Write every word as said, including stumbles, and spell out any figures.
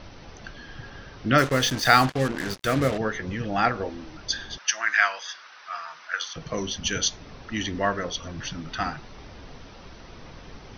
Another question is, how important is dumbbell work in unilateral movements, joint health, um, as opposed to just using barbells one hundred percent of the time?